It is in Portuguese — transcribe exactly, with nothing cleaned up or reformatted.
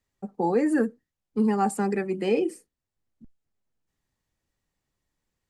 coisa em relação à gravidez?